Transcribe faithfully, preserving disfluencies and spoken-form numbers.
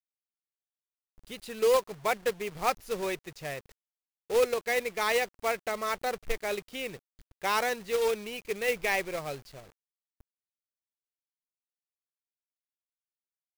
किछु लोक बड्ड विभत्स होइत छथि। ओ लोकनि गायक पर टमाटर फेंकलखिन कारण जे ओ नीक नहि गाबि रहल छल।